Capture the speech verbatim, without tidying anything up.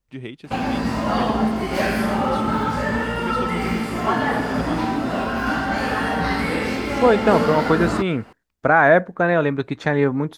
de hate, assim, começou a fazer. Pô, então, foi uma coisa assim, pra época, né, eu lembro que tinha ali muitos